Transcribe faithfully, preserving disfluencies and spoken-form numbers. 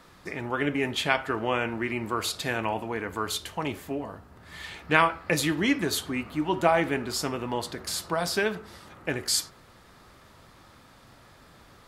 And we're going to be in chapter one, reading verse ten all the way to verse twenty-four. Now, as you read this week, you will dive into some of the most expressive and expressive